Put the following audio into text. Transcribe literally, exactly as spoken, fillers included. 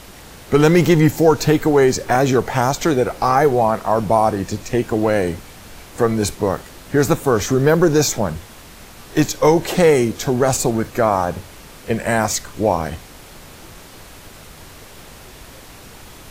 But let me give you four takeaways as your pastor that I want our body to take away from this book. Here's the first. Remember this one. It's okay to wrestle with God and ask why.